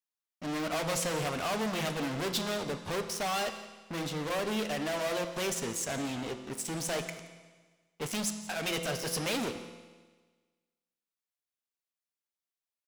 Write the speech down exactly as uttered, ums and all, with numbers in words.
And then when Alba said we have an album, we have an original, the Pope saw it, Mangiarotti, and no other places. I mean, it, it seems like, it seems, I mean, it's, it's amazing.